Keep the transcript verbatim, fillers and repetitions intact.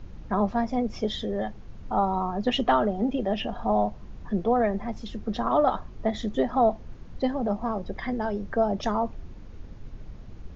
然后发现其实呃就是到年底的时候，很多人他其实不招了，但是最后最后的话我就看到一个招